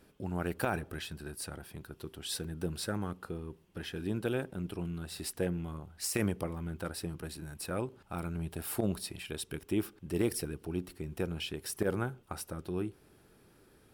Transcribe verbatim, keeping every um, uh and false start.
un oarecare președinte de țară, fiindcă totuși să ne dăm seama că președintele, într-un sistem semi-parlamentar, semi-prezidențial, are anumite funcții și respectiv direcția de politică internă și externă a statului